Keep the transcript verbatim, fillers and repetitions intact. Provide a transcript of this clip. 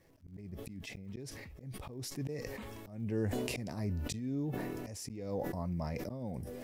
made a few changes, and posted it under Can I Do S E O on My Own?